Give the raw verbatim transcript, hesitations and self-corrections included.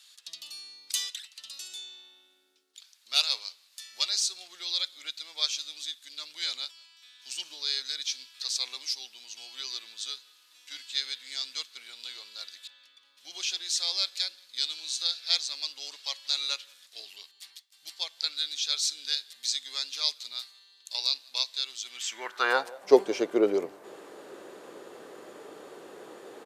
Merhaba. Vanessa Mobilya olarak üretime başladığımız ilk günden bu yana huzur dolu evler için tasarlamış olduğumuz mobilyalarımızı Türkiye ve dünyanın dört bir yanına gönderdik. Bu başarıyı sağlarken yanımızda her zaman doğru partnerler oldu. Bu partnerlerin içerisinde bizi güvence altına alan Bahtiyar Özdemir Sigorta'ya çok teşekkür ediyorum.